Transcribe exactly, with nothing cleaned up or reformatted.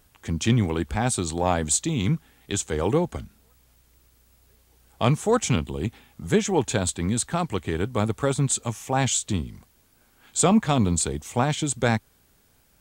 continually passes live steam is failed open. Unfortunately, visual testing is complicated by the presence of flash steam. Some condensate flashes back